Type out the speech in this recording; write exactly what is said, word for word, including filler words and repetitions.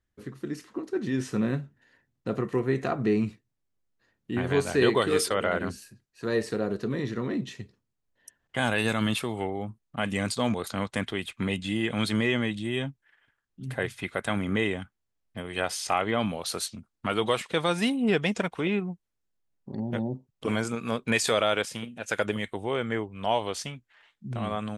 Eu fico feliz por conta disso, né? Dá pra aproveitar bem. E É verdade, eu você, que gosto desse horário. horários? Você vai esse horário também, geralmente? Cara, geralmente eu vou ali antes do almoço, então eu tento ir tipo meio-dia, onze e meia, meio-dia, que aí Uhum. fico até uma e meia. Eu já saio e almoço, assim. Mas eu gosto porque é vazio, é bem tranquilo. É, Uhum. pelo menos no- nesse horário, assim, essa academia que eu vou é meio nova, assim. Então ela Uhum. não,